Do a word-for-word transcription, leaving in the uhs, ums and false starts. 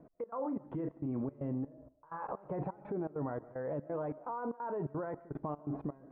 it always gets me when I, like I talk to another marketer and they're like, oh, I'm not a direct response marketer.